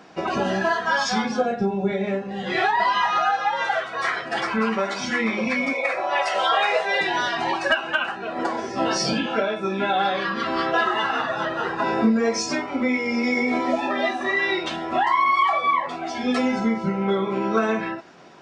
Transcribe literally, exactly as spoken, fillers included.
She's like the wind through my tree. She cries the night next to me. She leads me through moonlight.